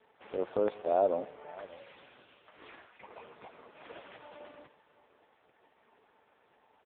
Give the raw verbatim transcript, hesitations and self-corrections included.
their first battle.